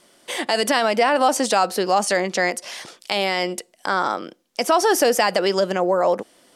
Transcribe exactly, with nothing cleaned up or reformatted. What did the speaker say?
At the time, my dad had lost his job, so we lost our insurance. And um, it's also so sad that we live in a world